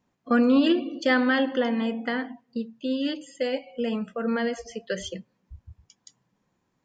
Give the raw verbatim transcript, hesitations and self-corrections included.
O'Neill llama al planeta y Teal'c le informa de su situación.